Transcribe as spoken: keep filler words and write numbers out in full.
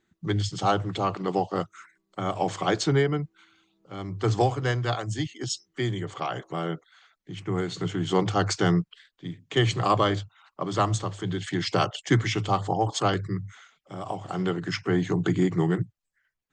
mindestens halben Tag in der Woche, äh, auch freizunehmen. Ähm, das Wochenende an sich ist weniger frei, weil nicht nur ist natürlich sonntags dann die Kirchenarbeit, aber Samstag findet viel statt. Typischer Tag für Hochzeiten, äh, auch andere Gespräche und Begegnungen.